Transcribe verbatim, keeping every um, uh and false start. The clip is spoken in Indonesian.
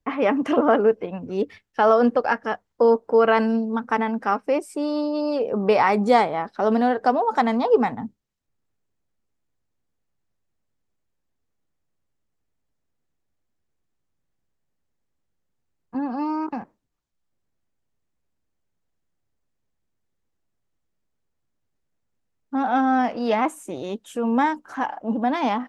Ah, yang terlalu tinggi. Kalau untuk aka- ukuran makanan kafe sih B aja ya. Kalau menurut kamu makanannya gimana? Mm-mm. Heeh, iya sih, cuma ka- gimana ya?